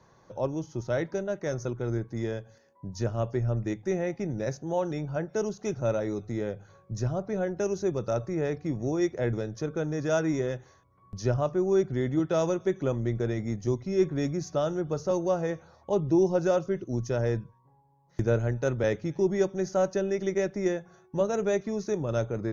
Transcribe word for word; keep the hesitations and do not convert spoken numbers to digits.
और वो सुसाइड करना कैंसिल कर देती है। जहां पे हम देखते हैं कि नेक्स्ट मॉर्निंग हंटर उसके घर आई होती है, जहां पे हंटर उसे बताती है कि वो एक एडवेंचर करने जा रही है, जहां पे वो एक रेडियो टावर पे क्लम्बिंग करेगी जो कि एक रेगिस्तान में बसा हुआ है और दो हज़ार फीट ऊंचा है। इधर हंटर बैकी को भी अपने साथ चलने के लिए कहती है, मगर बैकी उसे मना कर देती है।